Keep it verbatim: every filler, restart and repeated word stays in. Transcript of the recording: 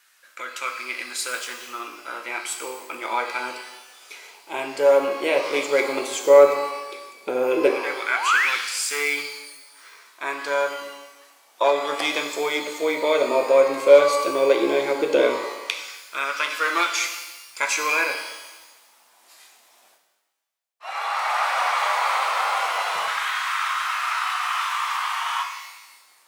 by typing it in the search engine on uh, the App Store on your iPad. And um, yeah, please rate, comment, subscribe. Uh, let me know what apps you'd like to see, and um, I'll review them for you before you buy them. I'll buy them first, and I'll let you know how good they are. Uh, thank you very much. Catch you all later.